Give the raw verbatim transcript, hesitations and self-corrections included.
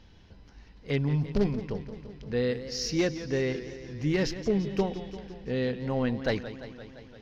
en un punto de, siete, de diez punto noventa y